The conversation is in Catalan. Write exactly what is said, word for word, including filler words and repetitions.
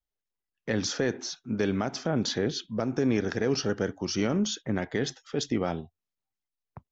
Els fets del Maig francès van tenir greus repercussions en aquest festival.